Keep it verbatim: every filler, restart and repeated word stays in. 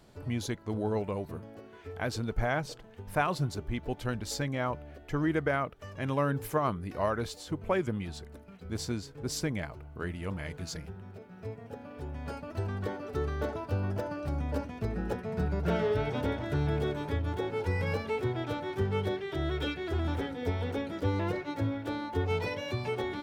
music the world over. As in the past, thousands of people turn to sing out, to read about, and learn from the artists who play the music. This is the Sing Out Radio Magazine.